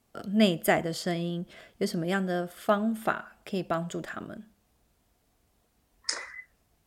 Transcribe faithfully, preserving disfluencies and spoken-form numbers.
呃、内在的声音，有什么样的方法可以帮助他们？